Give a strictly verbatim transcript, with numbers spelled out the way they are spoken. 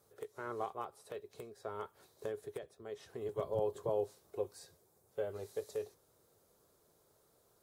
Flip it round like that to take the kinks out. Don't forget to make sure you've got all twelve plugs firmly fitted.